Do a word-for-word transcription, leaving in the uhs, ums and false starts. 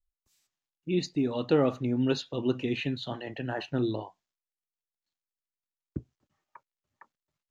He is the author of numerous publications on international law.